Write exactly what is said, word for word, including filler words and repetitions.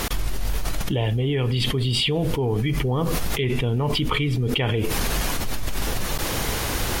La meilleure disposition pour huit points est un antiprisme carré.